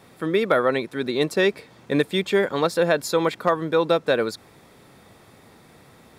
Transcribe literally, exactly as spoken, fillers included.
For me, by running it through the intake, in the future, unless it had so much carbon buildup that it was